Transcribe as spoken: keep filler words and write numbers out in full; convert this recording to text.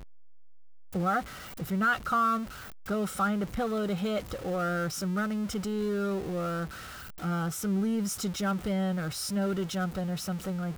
Or if you're not calm, go find a pillow to hit, or some running to do, or uh, some leaves to jump in, or snow to jump in, or something like